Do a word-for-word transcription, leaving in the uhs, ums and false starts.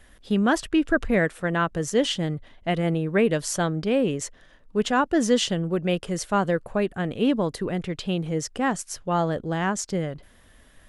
He must be prepared for an opposition at any rate of some days, which opposition would make his father quite unable to entertain his guests while it lasted.